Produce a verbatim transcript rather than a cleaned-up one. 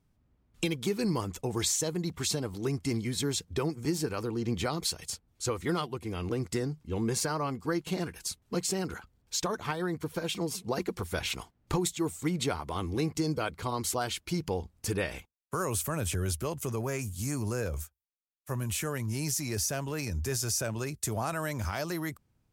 In a given month, over seventy percent of LinkedIn users don't visit other leading job sites. So if you're not looking on LinkedIn, you'll miss out on great candidates like Sandra. Start hiring professionals like a professional. Post your free job on linkedin dot com slash people today. Burrow's furniture is built for the way you live. From ensuring easy assembly and disassembly to honoring highly required